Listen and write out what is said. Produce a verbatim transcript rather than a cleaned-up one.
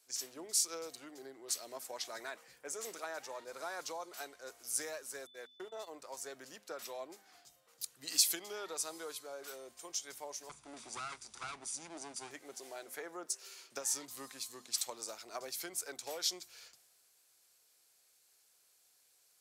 ich den Jungs äh, drüben in den U S A mal vorschlagen. Nein, es ist ein Dreier Jordan. Der Dreier Jordan, ein äh, sehr, sehr, sehr schöner und auch sehr beliebter Jordan. Wie ich finde, das haben wir euch bei äh, Turnschuh T V schon oft genug gesagt, drei bis sieben sind so Hickmans und meine Favorites. Das sind wirklich, wirklich tolle Sachen. Aber ich finde es enttäuschend,